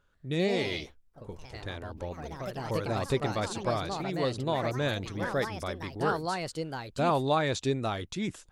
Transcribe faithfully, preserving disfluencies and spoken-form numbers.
Nay, quoth the tanner boldly, for thou take him by surprise. He was not a man to be frightened by big words. Thou liest in thy teeth. Thou liest in thy teeth.